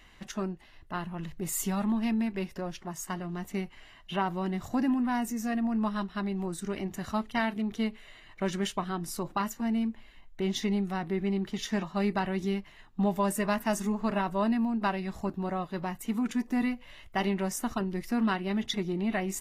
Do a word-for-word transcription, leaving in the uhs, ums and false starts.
چون به هر حال بسیار مهمه بهداشت و سلامت روان خودمون و عزیزانمون، ما هم همین موضوع رو انتخاب کردیم که راجبش با هم صحبت کنیم، بنشینیم و ببینیم که چه راههایی برای مواظبت از روح و روانمون، برای خود مراقبتی وجود داره. در این راستا خانم دکتر مریم چگینی رئیس